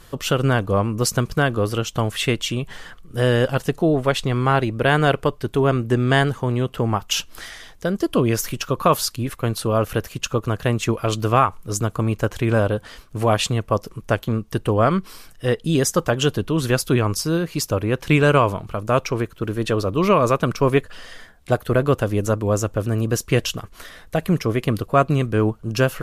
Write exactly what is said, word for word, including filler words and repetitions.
obszernego, dostępnego zresztą w sieci artykułu właśnie Mary Brenner pod tytułem The Man Who Knew Too Much. Ten tytuł jest hitchcockowski, w końcu Alfred Hitchcock nakręcił aż dwa znakomite thrillery właśnie pod takim tytułem i jest to także tytuł zwiastujący historię thrillerową, prawda? Człowiek, który wiedział za dużo, a zatem człowiek, dla którego ta wiedza była zapewne niebezpieczna. Takim człowiekiem dokładnie był Jeffrey